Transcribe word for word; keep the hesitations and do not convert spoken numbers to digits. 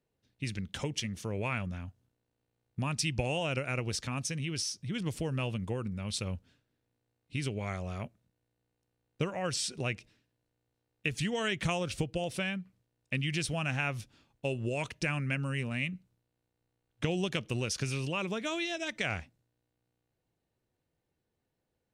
He's been coaching for a while now. Monty Ball out of, out of Wisconsin. He was he was before Melvin Gordon, though, so he's a while out. There are, like, if you are a college football fan and you just want to have a walk down memory lane, go look up the list because there's a lot of like, oh, yeah, that guy.